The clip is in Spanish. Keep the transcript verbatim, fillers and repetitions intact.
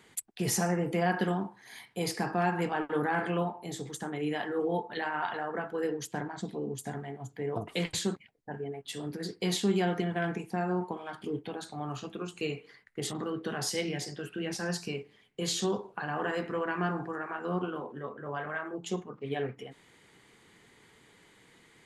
que sabe de teatro es capaz de valorarlo en su justa medida. Luego la, la obra puede gustar más o puede gustar menos, pero eso tiene que estar bien hecho. Entonces eso ya lo tienes garantizado con unas productoras como nosotros que, que son productoras serias. Entonces tú ya sabes que eso a la hora de programar un programador lo, lo, lo valora mucho porque ya lo tiene.